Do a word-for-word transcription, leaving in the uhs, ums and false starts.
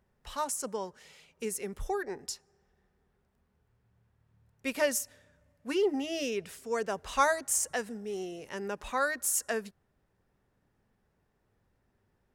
possible is important. Because we need for the parts of me and the parts of